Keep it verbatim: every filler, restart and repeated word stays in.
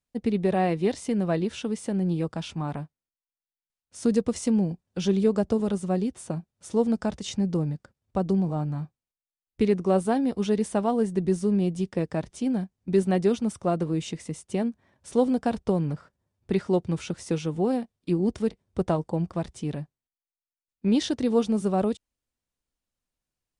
перебирая версии навалившегося на нее кошмара. Судя по всему, жилье готово развалиться, словно карточный домик, подумала она. Перед глазами уже рисовалась до безумия дикая картина безнадежно складывающихся стен, словно картонных, прихлопнувших все живое и утварь потолком квартиры. Миша тревожно заворочил.